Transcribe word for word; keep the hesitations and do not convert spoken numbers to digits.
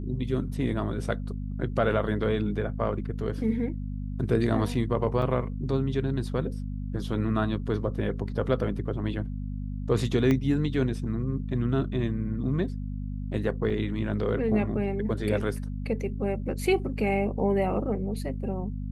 Un billón, sí, digamos, exacto. eh, Para el arriendo del- de la fábrica y todo eso. Ujú, Entonces, digamos, si claro. mi papá puede ahorrar dos millones mensuales, eso en un año pues va a tener poquita plata, veinticuatro millones. Pero si yo le doy diez millones en un, en una, en un mes, él ya puede ir mirando a ver Pues ya cómo se pueden, consigue el ¿qué, resto. qué tipo de... pla- Sí, porque, o de ahorro, no sé, pero...